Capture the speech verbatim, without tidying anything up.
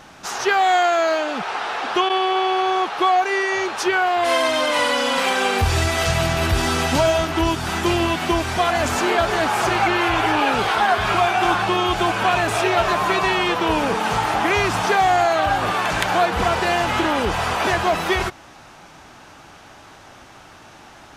Do Corinthians! Quando tudo parecia decidido, quando tudo parecia definido, Christian foi pra dentro, pegou firme.